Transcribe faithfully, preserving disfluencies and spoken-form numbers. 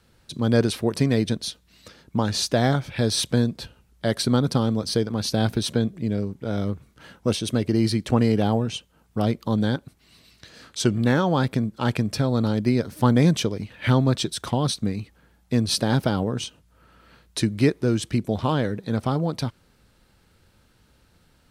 My net is fourteen agents. My staff has spent X amount of time. Let's say that my staff has spent, you know, uh, let's just make it easy, twenty-eight hours, right, on that. So now I can I can tell an idea financially how much it's cost me in staff hours to get those people hired. And if I want to